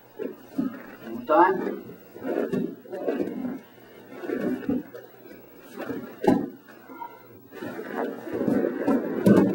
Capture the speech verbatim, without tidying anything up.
One time.